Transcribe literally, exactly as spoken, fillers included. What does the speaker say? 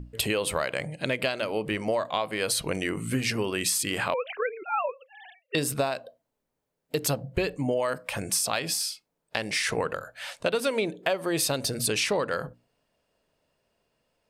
Teal's writing, and again, it will be more obvious when you visually see how it's written out, is that it's a bit more concise and shorter. That doesn't mean every sentence is shorter,